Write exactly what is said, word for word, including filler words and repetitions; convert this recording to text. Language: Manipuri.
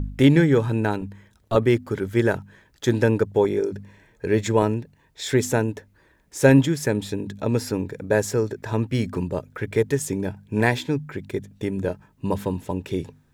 ꯇꯤꯅꯨ ꯌꯣꯍꯥꯟꯅꯥꯟ, ꯑꯕꯦ ꯀꯨꯔꯨꯚꯤꯂꯥ, ꯆꯨꯡꯗꯪꯒꯄꯣꯌꯤꯜ, ꯔꯤꯖꯋꯥꯟ ꯁ꯭ꯔꯤꯁꯟꯊ, ꯁꯟꯖꯨ ꯁꯦꯝꯁꯟ ꯑꯃꯁꯨꯡ ꯕꯦꯁꯤꯜ ꯊꯥꯝꯄꯤꯒꯨꯝꯕ ꯀ꯭ꯔꯤꯀꯦꯇꯔꯁꯤꯡꯅ ꯅꯦꯁꯅꯦꯜ ꯀ꯭ꯔꯤꯀꯦꯠ ꯇꯤꯝꯗ ꯃꯐꯝ ꯐꯪꯈꯤ꯫